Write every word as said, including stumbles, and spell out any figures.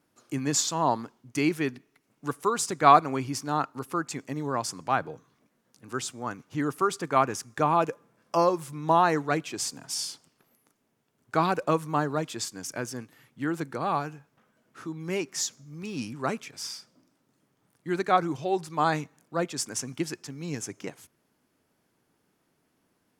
in this psalm, David refers to God in a way he's not referred to anywhere else in the Bible. In verse one, he refers to God as God of my righteousness. God of my righteousness, as in, you're the God who makes me righteous. You're the God who holds my righteousness and gives it to me as a gift.